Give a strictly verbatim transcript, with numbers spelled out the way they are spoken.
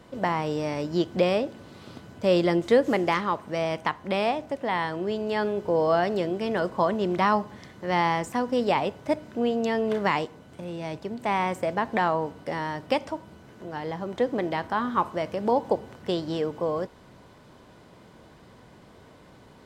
bài diệt đế. Thì lần trước mình đã học về tập đế, tức là nguyên nhân của những cái nỗi khổ niềm đau. Và sau khi giải thích nguyên nhân như vậy thì chúng ta sẽ bắt đầu uh, kết thúc. Gọi là hôm trước mình đã có học về cái bố cục kỳ diệu của